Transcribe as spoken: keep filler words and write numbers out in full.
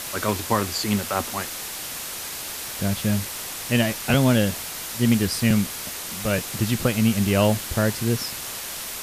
Like I was a part of the scene at that point. Gotcha. And I, I don't want to, didn't mean to assume, but did you play any N D L prior to this?